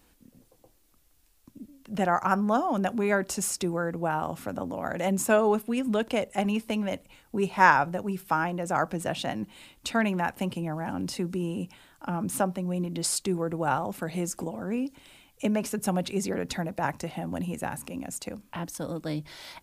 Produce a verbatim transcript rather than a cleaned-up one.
that are on loan that we are to steward well for the Lord. And so if we look at anything that we have that we find as our possession, turning that thinking around to be um, something we need to steward well for his glory, it makes it so much easier to turn it back to him when he's asking us to. Absolutely.